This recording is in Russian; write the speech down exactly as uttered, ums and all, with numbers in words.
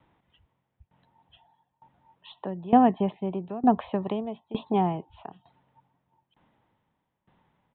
Что делать, если ребенок все время стесняется?